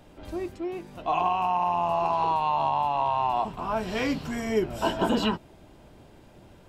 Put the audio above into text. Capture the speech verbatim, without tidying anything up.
Tweet, tweet. Oh, I hate peeps.